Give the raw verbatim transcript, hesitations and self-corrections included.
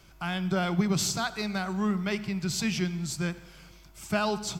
And uh, we were sat in that room making decisions that felt